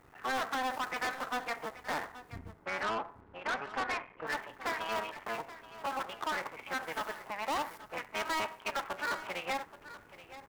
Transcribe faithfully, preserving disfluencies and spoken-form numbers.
Solo para poner a su radio textal, pero, irónicamente, la fiscalía dice, comunicó decisión de no perseverar. El tema es que nosotros nos queríamos.